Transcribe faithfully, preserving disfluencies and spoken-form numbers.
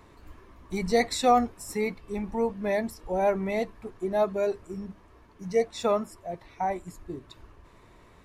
Ejection seat improvements were made to enable ejections at high speed.